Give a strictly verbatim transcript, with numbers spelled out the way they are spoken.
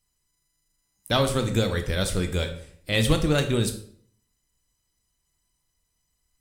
That was really good right there. That's really good. And it's one thing we like doing is